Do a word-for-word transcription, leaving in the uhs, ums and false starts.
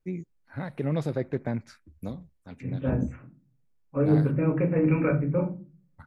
Sí, ajá, que no nos afecte tanto, ¿no? Al final. Exacto. Oye, Ah, pues tengo que salir un ratito.